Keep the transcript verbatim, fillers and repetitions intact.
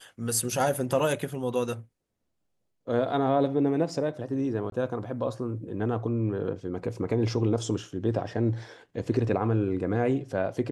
بس مش عارف انت رايك ايه في الموضوع ده. آه، انا انا من نفس رايك في الحته دي. زي ما قلت لك، انا بحب اصلا ان انا اكون في مكان في مكان الشغل نفسه، مش في البيت، عشان فكره العمل الجماعي. ففكره